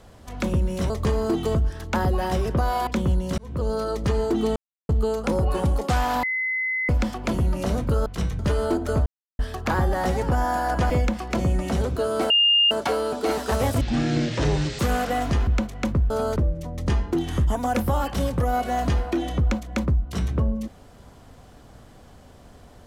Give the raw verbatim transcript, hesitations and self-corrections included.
Kini ogogo, alaye ba. Kini ogogo, ogogo ba. Kini ogogo, alaye ba ba. Kini ogogo, problem. A motherfucking problem.